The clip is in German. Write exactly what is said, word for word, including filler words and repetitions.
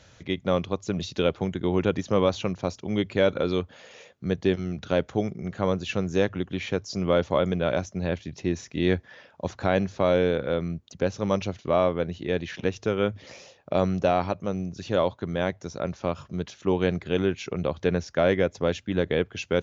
Gegner und trotzdem nicht die drei Punkte geholt hat. Diesmal war es schon fast umgekehrt. Also mit den drei Punkten kann man sich schon sehr glücklich schätzen, weil vor allem in der ersten Hälfte die T S G auf keinen Fall ähm, die bessere Mannschaft war, wenn nicht eher die schlechtere. Ähm, da hat man sicher auch gemerkt, dass einfach mit Florian Grillitsch und auch Dennis Geiger zwei Spieler gelb gesperrt